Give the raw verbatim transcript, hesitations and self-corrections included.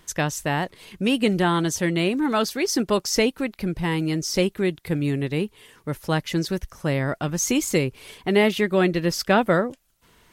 Discuss that. Megan Don is her name. Her most recent book, Sacred Companion, Sacred Community, Reflections with Claire of Assisi. And as you're going to discover,